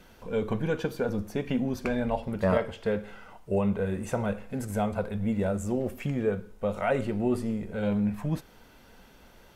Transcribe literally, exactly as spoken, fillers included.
Äh, Computerchips, also C P Us werden ja noch mit ja. hergestellt. Und äh, ich sag mal, insgesamt hat Nvidia so viele Bereiche, wo sie ähm, Fuß